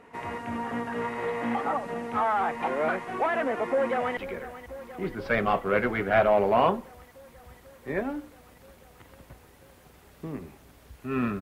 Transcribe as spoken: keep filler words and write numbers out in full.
Oh, all right. All right. Wait a minute before we go in. Did you get her? He's the same operator we've had all along. Yeah? Hmm. Hmm.